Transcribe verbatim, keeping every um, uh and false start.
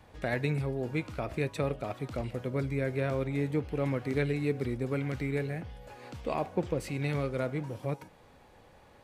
Padding है वो भी काफ़ी अच्छा और काफ़ी कंफर्टेबल दिया गया है। और ये जो पूरा मटेरियल है ये ब्रीदेबल मटेरियल है, तो आपको पसीने वगैरह भी बहुत